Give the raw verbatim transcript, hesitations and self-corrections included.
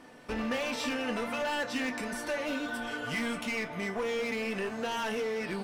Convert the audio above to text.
The nation of logic and state, you keep me waiting and I hate it.